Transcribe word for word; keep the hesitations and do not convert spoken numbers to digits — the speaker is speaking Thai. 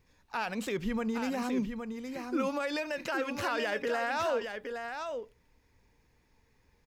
อ่านหนังสือพิมพ์วันนี้หรือยังพิมพ์วันนี้หรือยังรู้ไหมเรื่องนั้นกลายเป็นข่าวใหญ่ไปแล้วข่าวใหญ่ไปแล้ว